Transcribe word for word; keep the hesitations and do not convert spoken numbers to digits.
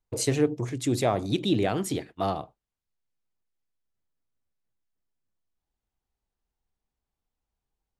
其实不是就叫一地两检吗？